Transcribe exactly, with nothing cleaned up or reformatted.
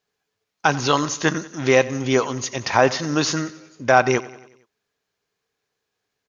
Ansonsten werden wir uns enthalten müssen, da der